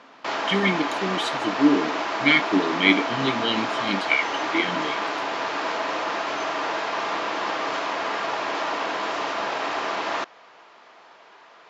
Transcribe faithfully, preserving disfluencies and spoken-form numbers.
During the course of the war, "Mackerel" made only one contact with the enemy.